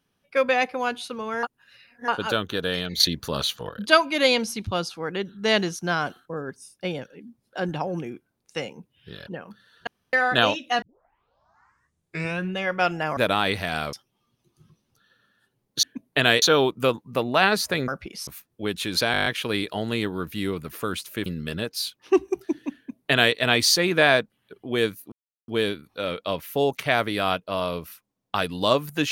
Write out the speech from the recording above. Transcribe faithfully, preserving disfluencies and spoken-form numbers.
Go back and watch some more. But don't get A M C Plus for it. Don't get A M C Plus for it. it that is not worth a, a whole new thing. Yeah. No. There are now, eight episodes, and they're about an hour. That I have. And I so the the last thing, piece. which is actually only a review of the first fifteen minutes, and I and I say that with with a, a full caveat of I love the